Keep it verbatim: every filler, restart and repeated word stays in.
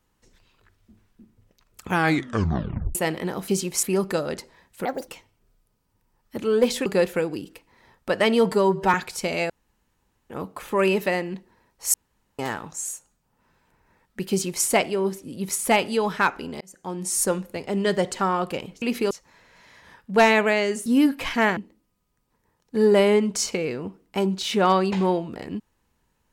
I then and it'll fizz you feel good for a week. It'll literally be good for a week. But then you'll go back to, you know, craving something else. Because you've set your you've set your happiness on something, another target. It really feels. Whereas you can learn to enjoy moments